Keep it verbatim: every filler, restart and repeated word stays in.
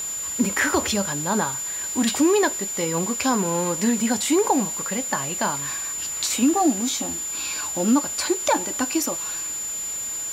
근데 그거 기억 안 나나? 우리 국민학교 때 연극하면 늘 네가 주인공 먹고 그랬다 아이가? 주인공은 무슨? 엄마가 절대 안 됐다 해서